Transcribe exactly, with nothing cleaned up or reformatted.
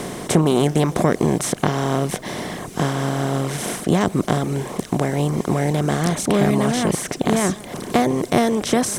to me the importance of of yeah um, wearing wearing a mask, wearing a mask, yes. yeah, and and just